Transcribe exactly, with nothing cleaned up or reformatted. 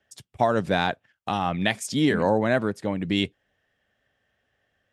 part of that um, next year or whenever it's going to be.